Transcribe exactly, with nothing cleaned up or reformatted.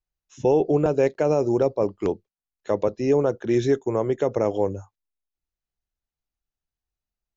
Fou una dècada dura pel club, que patia una crisi econòmica pregona.